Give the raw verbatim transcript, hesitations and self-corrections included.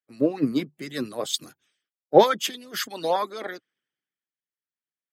ему непереносно. Очень уж много